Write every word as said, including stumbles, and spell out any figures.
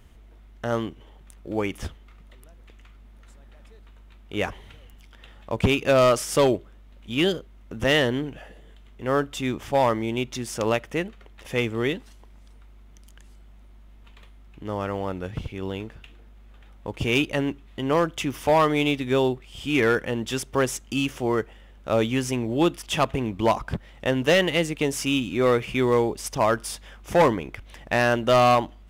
and wait. Yeah. Okay, uh, so you then, in order to farm, you need to select it, favorite. No, I don't want the healing. Okay, and in order to farm, you need to go here and just press E for uh, using wood chopping block. And then, as you can see, your hero starts farming. And um,